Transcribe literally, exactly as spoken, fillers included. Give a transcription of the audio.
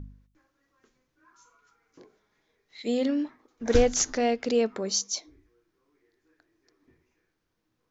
фильм брестская крепость